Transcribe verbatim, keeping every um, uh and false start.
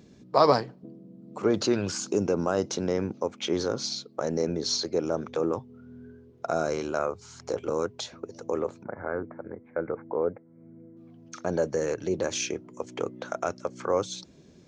Bye-bye. Greetings in the mighty name of Jesus. My name is Sigela Mtolo. I love the Lord with all of my heart. I'm a child of God under the leadership of Doctor Arthur Frost.